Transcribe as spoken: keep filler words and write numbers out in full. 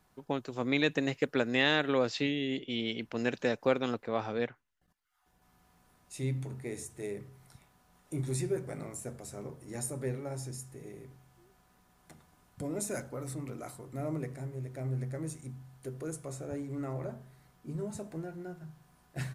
Con tu familia tenés que planearlo así y, y ponerte de acuerdo en lo que vas a ver. Sí, porque este, inclusive, bueno, no se ha pasado, y hasta verlas, este, ponerse de acuerdo es un relajo, nada más le cambias, le cambias, le cambias y te puedes pasar ahí una hora y no vas a poner nada.